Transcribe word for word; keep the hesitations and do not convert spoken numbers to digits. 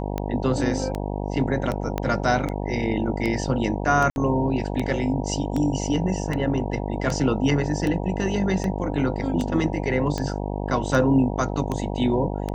Entonces, siempre trata, tratar eh, lo que es orientarlo y explicarle, y si, y si es necesariamente explicárselo diez veces, se le explica diez veces porque lo que justamente queremos es causar un impacto positivo